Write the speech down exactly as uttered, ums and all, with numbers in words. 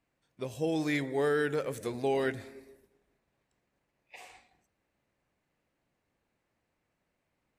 The holy word of the Lord.